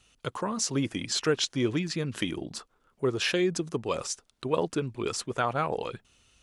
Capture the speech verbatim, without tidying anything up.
Across Lethe stretched the Elysian fields, where the shades of the blessed dwelt in bliss without alloy.